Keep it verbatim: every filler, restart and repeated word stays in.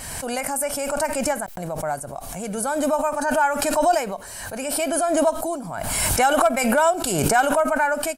উল্লেখ আছে সেই কথা কেতিয়া জানিব পৰা যাব সেই দুজন যুৱকৰ কথাটো আৰক্ষীয়ে ক'ব লাগিব গতিকে সেই দুজন যুৱক কোন হয় তেওঁলোকৰ বেকগ্ৰাউণ্ড কি তেওঁলোকৰ ওপৰত আৰক্ষীয়ে